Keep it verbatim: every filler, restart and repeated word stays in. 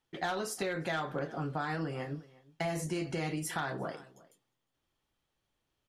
Alistair Galbraith on violin, as did Daddy's Highway.